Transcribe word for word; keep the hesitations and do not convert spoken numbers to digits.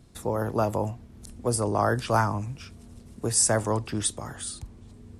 floor level was a large lounge with several juice bars.